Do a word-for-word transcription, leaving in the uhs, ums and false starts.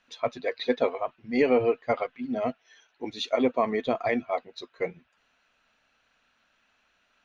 hatte der Kletterer mehrere Karabiner, um sich alle paar Meter einhaken zu können.